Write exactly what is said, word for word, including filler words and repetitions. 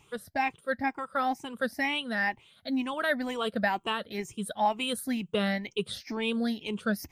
respect for Tucker Carlson for saying that. And you know what I really like about that is he's obviously been extremely introspective